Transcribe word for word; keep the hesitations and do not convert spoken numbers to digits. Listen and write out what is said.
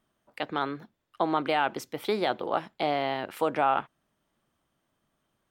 Och att man, om man blir arbetsbefriad då, eh, får dra